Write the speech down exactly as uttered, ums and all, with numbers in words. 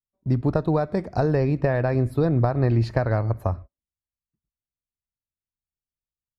Diputatu batek alde egitea eragin zuen barne liskargarratza.